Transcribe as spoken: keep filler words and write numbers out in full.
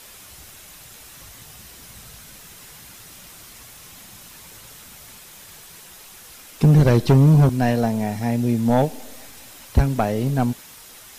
Kính thưa đại chúng, hôm nay là ngày hai mươi mốt tháng bảy năm